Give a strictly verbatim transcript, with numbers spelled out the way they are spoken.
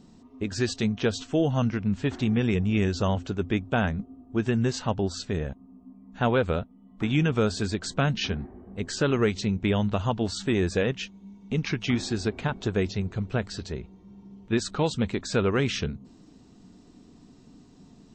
existing just four hundred fifty million years after the Big Bang, within this Hubble sphere. However, the universe's expansion, accelerating beyond the Hubble sphere's edge, introduces a captivating complexity. This cosmic acceleration,